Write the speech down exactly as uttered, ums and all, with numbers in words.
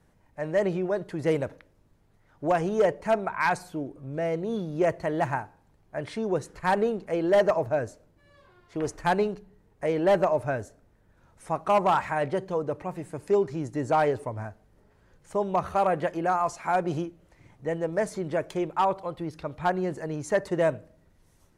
And then he went to Zainab. وَهِيَ تَمْعَسُ مَنِيَّةً لَهَا. And she was tanning a leather of hers. She was tanning a leather of hers. فَقَضَى حَاجَتَهُ. The Prophet fulfilled his desires from her. ثُمَّ خَرَجَ إِلَىٰ أَصْحَابِهِ. Then the messenger came out onto his companions and he said to them,